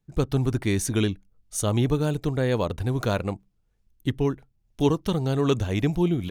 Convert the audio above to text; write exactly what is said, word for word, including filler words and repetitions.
Covid പത്തൊൻപത് കേസുകളിൽ സമീപകാലത്തുണ്ടായ വർദ്ധനവ് കാരണം ഇപ്പോൾ പുറത്തിറങ്ങാനുള്ള ധൈര്യം പോലും ഇല്ല.